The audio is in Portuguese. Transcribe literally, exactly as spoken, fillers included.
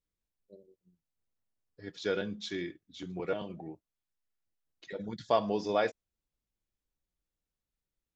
refrigerante de morango, que é muito famoso lá.